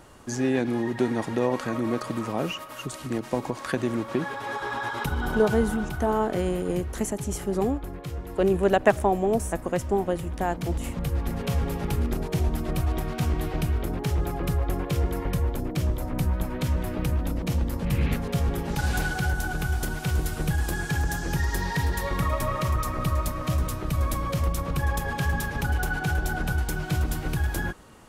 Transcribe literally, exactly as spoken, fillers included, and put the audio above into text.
à nos donneurs d'ordre et à nos maîtres d'ouvrage, chose qui n'est pas encore très développée. Le résultat est très satisfaisant. Au niveau de la performance, ça correspond au résultat attendu.